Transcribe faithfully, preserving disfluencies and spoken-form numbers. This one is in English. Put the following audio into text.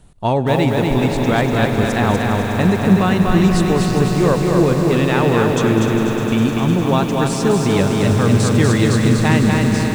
Already the police dragnet was out, and the combined police forces of Europe would, in an hour or two, be on the watch for Sylvia and her mysterious companions.